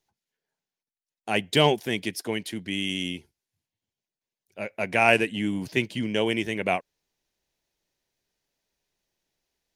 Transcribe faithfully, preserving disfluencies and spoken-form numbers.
I don't think it's going to be a, a guy that you think you know anything about.